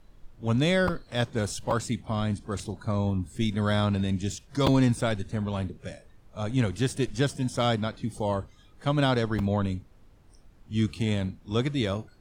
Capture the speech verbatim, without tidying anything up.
when they're at the Sparsey Pines, Bristol Cone, feeding around, and then just going inside the timberline to bed, uh, you know, just it, just inside, not too far, coming out every morning, you can look at the elk,